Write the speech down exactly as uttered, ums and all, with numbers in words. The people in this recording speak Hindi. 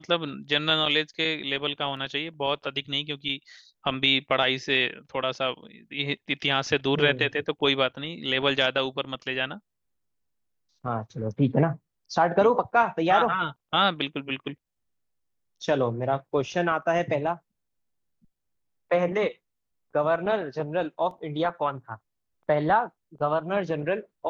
मतलब जनरल नॉलेज के लेवल का होना चाहिए, बहुत अधिक नहीं, क्योंकि हम भी पढ़ाई से थोड़ा सा इतिहास से दूर रहते थे, तो कोई बात नहीं, लेवल ज्यादा ऊपर मत ले जाना। हाँ चलो ठीक है ना, स्टार्ट करो, पक्का तैयार हो? हाँ हाँ बिल्कुल बिल्कुल। चलो मेरा क्वेश्चन आता है पहला, पहले गवर्नर जनरल ऑफ इंडिया कौन था? पहला गवर्नर जनरल